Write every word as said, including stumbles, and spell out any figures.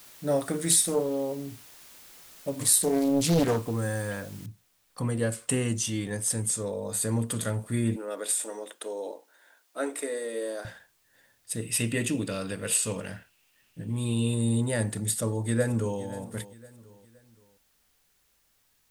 No, che ho visto, ho visto in giro come, come ti atteggi, nel senso sei molto tranquillo, una persona molto... anche sei, sei piaciuta alle persone. Mi, niente, mi stavo chiedendo perché